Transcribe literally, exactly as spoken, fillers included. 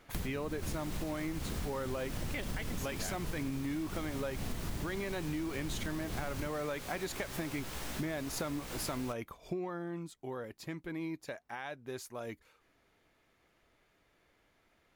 field at some point, or like I can, I can see like that. Something new coming, like bring in a new instrument out of nowhere. Like I just kept thinking, man, some some like horns or a timpani to add this like